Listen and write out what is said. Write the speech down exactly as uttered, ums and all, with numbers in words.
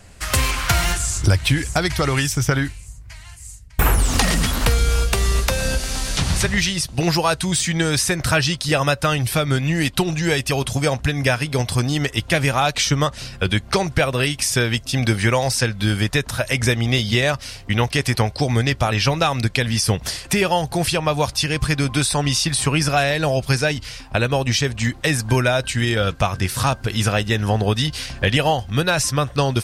L'actu avec toi Loris, salut. Salut Gis, bonjour à tous. Une scène tragique hier matin, une femme nue et tondue a été retrouvée en pleine garrigue entre Nîmes et Caveyrac, chemin de Camp-de-Perdrix. Victime de violence, elle devait être examinée hier. Une enquête est en cours menée par les gendarmes de Calvisson. Téhéran confirme avoir tiré près de deux cents missiles sur Israël en représailles à la mort du chef du Hezbollah, tué par des frappes israéliennes vendredi. L'Iran menace maintenant de